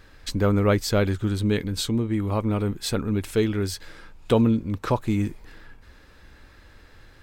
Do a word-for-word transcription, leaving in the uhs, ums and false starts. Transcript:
Down the right side, as good as Maitland and Summerby, we haven't had a central midfielder as dominant and cocky